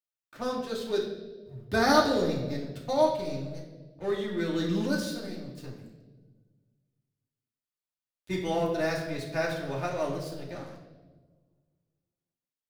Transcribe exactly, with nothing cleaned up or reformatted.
come just with babbling and talking, or are you really listening to me? People often ask me as pastor, well, how do I listen to God?